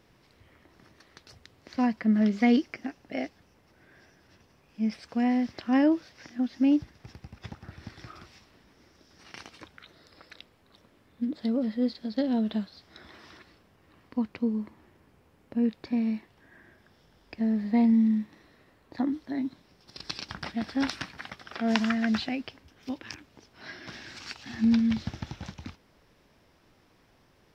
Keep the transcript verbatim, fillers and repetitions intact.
It's like a mosaic, that bit. Your square tiles, you know what I mean? Doesn't say what this is, does it? Oh, it does. Bottle, Bote, Gaven, something. Letter. Sorry, my hand's shaking. Flop hands. Um.